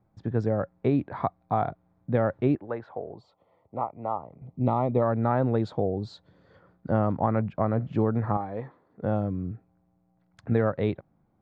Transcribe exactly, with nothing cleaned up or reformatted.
It's because there are eight uh, there are eight lace holes, not nine. Nine there are nine lace holes um, on a on a Jordan high. Um, there are eight